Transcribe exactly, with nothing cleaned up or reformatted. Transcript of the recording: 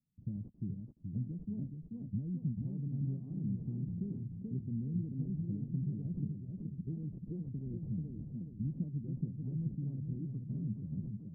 Class two action. And guess what? Guess what? Now you can call them on your audience page too, with the name of the high school from Progressive. It was just the way it came. You tell Progressive how much you want to pay for car insurance.